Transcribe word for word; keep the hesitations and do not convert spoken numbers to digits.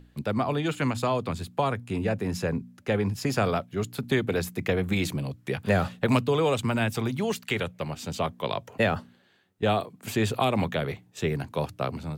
Mä olin just viemässä auton siis parkkiin, jätin sen, kävin sisällä, just se tyypillisesti kävin viisi minuuttia. Ja, ja kun mä tulin ulos, mä näin, että se oli just kirjoittamassa sen sakkolapun. Ja, ja siis Armo kävi siinä kohtaa, kun mä sanoin,